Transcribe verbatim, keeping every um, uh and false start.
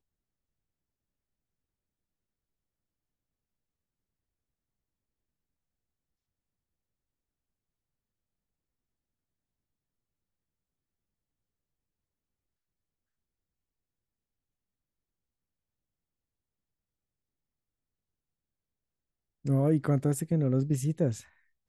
No, ¿y cuánto hace que no los visitas?